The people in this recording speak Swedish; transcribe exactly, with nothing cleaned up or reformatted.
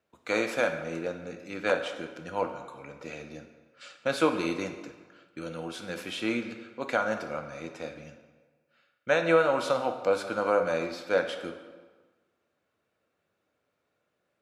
Åka är femmilen i världscupen i Holmenkollen till helgen. Men så blir det inte. Johan Olsson är förkyld och kan inte vara med i tävlingen. Men Johan Olsson hoppas kunna vara med i världscup